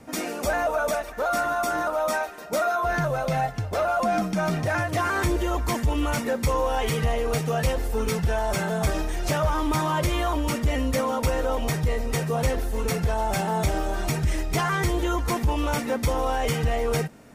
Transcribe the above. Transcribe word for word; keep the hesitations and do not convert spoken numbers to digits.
Boa ina iwe twale furuga chawama wali omutende wabwero omutende twale furuga kanju kupuma ke boa ina iwe